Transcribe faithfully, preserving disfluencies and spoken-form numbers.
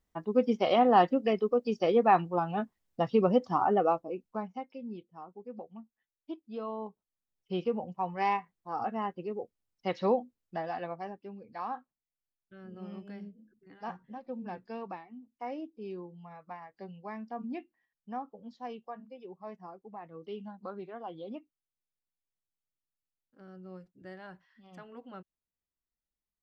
À, tôi có chia sẻ là trước đây tôi có chia sẻ với bà một lần á, là khi bà hít thở là bà phải quan sát cái nhịp thở của cái bụng á. Hít vô thì cái bụng phồng ra, thở ra thì cái bụng xẹp xuống, đại loại là bà phải tập trung nguyện đó. Rồi rồi, ok. Ừm, Nghĩa đó là nói chung là cơ bản cái điều mà bà cần quan tâm nhất nó cũng xoay quanh cái vụ hơi thở của bà đầu tiên thôi, bởi vì đó là dễ nhất. ờ, rồi, đấy là Ừ. trong lúc mà